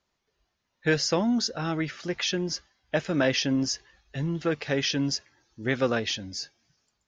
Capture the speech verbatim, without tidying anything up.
Her songs are reflections, affirmations, invocations, revelations.